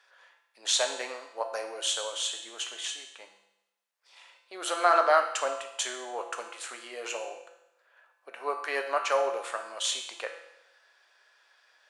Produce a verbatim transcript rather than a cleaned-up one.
in sending what they were so assiduously seeking. He was a man about twenty-two or twenty-three years old, but who appeared much older from Osseticate.